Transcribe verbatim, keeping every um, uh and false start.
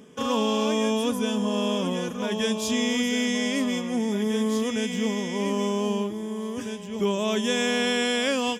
روزه ها مگه چی میمونه جون دعای